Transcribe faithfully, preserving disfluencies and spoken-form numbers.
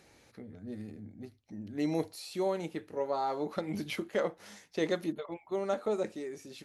Le le le emozioni che provavo quando giocavo cioè capito, con con una cosa che se ci